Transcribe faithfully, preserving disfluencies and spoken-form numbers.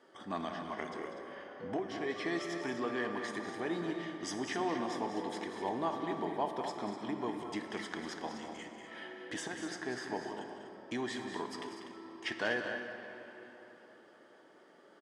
на нашем радио. Большая часть предлагаемых стихотворений звучала на свободовских волнах либо в авторском, либо в дикторском исполнении. Писательская свобода. Иосиф Бродский. Читает